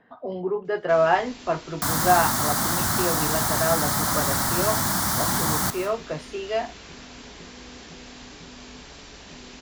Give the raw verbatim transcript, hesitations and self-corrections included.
un grup de treball per proposar a la Comissió Bilateral de Cooperació la solució que siga